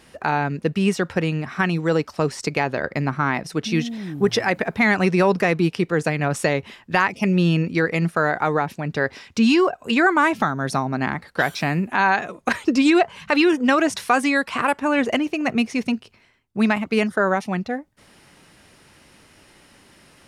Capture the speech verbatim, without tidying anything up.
Um, the bees are putting honey really close together in the hives, which usually, mm. which I, apparently the old guy beekeepers I know say that can mean you're in for a rough winter. Do you? You're my farmer's almanac, Gretchen. Uh, do you have you noticed fuzzier caterpillars? Anything that makes you think we might be in for a rough winter?